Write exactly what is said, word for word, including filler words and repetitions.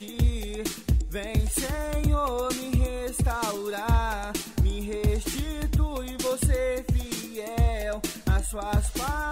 Vem, Senhor, me restaurar, me restitui, você fiel, as suas palavras.